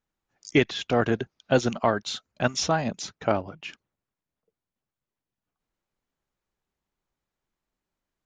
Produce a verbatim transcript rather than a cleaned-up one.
It started as an arts and science college.